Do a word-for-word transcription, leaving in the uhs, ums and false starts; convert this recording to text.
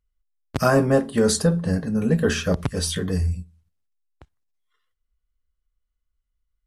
I met your stepdad in the liquor shop yesterday.